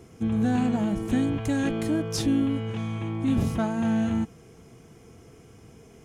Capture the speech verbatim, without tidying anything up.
that I think I could too if I